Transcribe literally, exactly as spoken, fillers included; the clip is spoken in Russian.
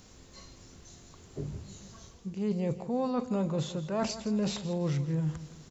гинеколог на государственной службе